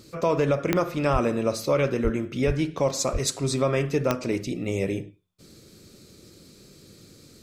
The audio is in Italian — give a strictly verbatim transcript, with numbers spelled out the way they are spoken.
Si trattò della prima finale nella storia delle Olimpiadi corsa esclusivamente da atleti neri.